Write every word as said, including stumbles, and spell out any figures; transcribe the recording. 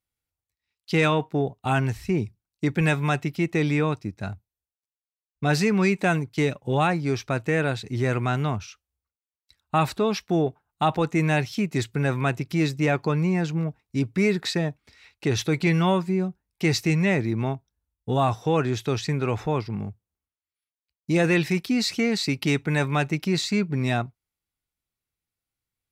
και όπου ανθεί η πνευματική τελειότητα. Μαζί μου ήταν και ο Άγιος Πατέρας Γερμανός, αυτός που από την αρχή της πνευματικής διακονίας μου υπήρξε και στο κοινόβιο και στην έρημο ο αχώριστος σύντροφός μου. Η αδελφική σχέση και η πνευματική σύμπνοια